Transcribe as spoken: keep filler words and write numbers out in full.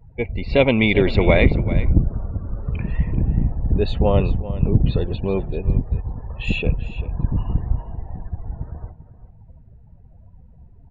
fifty-seven meters away. This one, oops, I just moved it. Shit, shit.